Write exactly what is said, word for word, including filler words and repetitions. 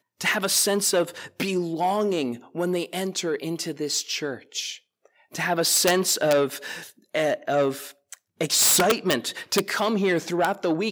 to have a sense of belonging when they enter into this church, to have a sense of, of excitement to come here throughout the week